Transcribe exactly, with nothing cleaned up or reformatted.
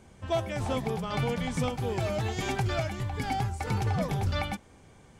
Kókè Ṣàngó màmú ní Ṣàngó.